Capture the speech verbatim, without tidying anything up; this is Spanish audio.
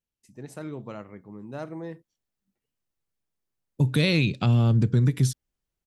si tenés algo para recomendarme. Ok, ah, depende que